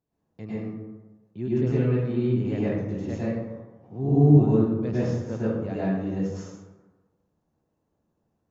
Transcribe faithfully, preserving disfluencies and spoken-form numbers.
And usually they have to decide who would best serve their leaders.